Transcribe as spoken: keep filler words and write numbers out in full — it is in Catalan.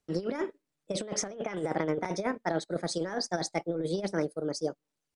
lliure és un excel·lent camp d'aprenentatge per als professionals de les tecnologies de la informació.